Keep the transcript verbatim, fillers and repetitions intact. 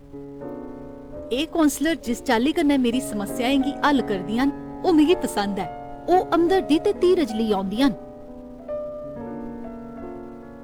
एह् काउंसलर जिस चाल्ली कन्नै मेरी समस्याएं गी हल करदियां न, ओह् मिगी पसंद ऐ। ओह् हमदर्दी ते धीरज लेई औंदियां न।